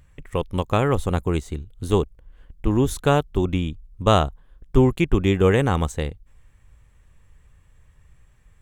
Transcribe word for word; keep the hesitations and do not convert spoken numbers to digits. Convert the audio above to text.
ৰত্নকাৰ ৰচনা কৰিছিল, য'ত তুৰুস্কা তোদি বা তুৰ্কী তোদিৰ দৰে নাম আছে।